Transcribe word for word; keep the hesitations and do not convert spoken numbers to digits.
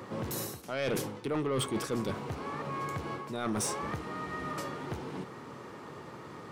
A ver, quiero un glow squid, gente. Nada más.